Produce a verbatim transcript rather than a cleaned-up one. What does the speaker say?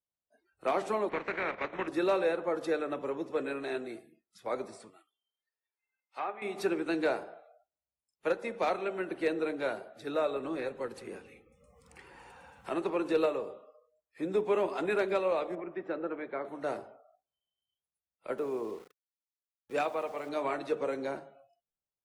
రాష్ట్రంలో కొత్తగా పదమూడు జిల్లాలు ఏర్పాటు చేయాలన్న ప్రభుత్వ నిర్ణయాన్ని స్వాగతిస్తున్నాను. హామీ ఇచ్చిన విధంగా ప్రతి పార్లమెంటు కేంద్రంగా జిల్లాలను ఏర్పాటు చేయాలి. అనంతపురం జిల్లాలో హిందూపురం అన్ని రంగాల్లో అభివృద్ధి చెందడమే కాకుండా అటు వ్యాపార పరంగా, వాణిజ్య పరంగా,